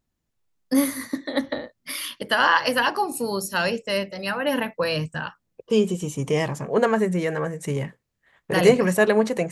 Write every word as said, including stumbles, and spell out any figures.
Estaba, estaba confusa, ¿viste? Tenía varias respuestas. Sí, sí, sí, sí, tienes razón. Una más sencilla, una más sencilla. Pero Dale, tienes que pues. prestarle mucha atención.